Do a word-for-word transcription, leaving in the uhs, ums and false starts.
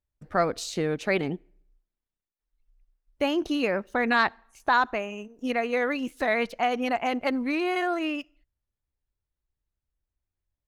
approach to trading. Thank you for not stopping, you know, your research and, you know, and, and really